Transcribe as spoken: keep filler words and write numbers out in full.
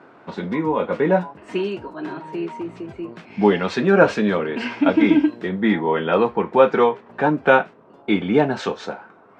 ¿En vivo, a capela? Sí, cómo no, sí, sí, sí, sí. Bueno, señoras, señores, aquí, en vivo, en la dos por cuatro, canta Eliana Sosa.